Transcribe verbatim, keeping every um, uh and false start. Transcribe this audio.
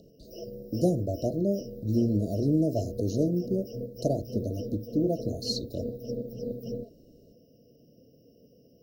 Gamba parlò di un rinnovato esempio tratto dalla pittura classica.